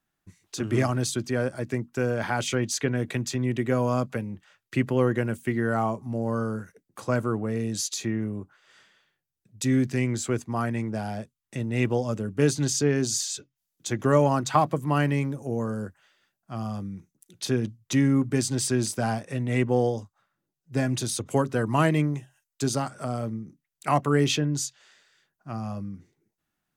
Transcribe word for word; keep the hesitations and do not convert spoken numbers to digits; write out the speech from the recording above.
To mm-hmm. be honest with you, I think the hash rate's going to continue to go up, and people are going to figure out more clever ways to do things with mining that enable other businesses to grow on top of mining, or um, to do businesses that enable them to support their mining design, um, operations. Um,